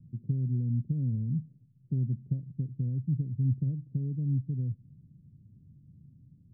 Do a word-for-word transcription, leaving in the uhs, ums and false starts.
to curdle and turn for the top circulation. So it's them to have two of them sort of